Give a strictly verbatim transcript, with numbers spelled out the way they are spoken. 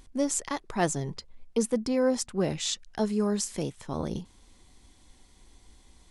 This, at present, is the dearest wish of yours faithfully.